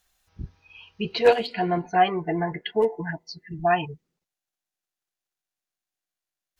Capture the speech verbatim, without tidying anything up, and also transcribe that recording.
Wie töricht kann man sein, wenn man getrunken hat zu viel Wein?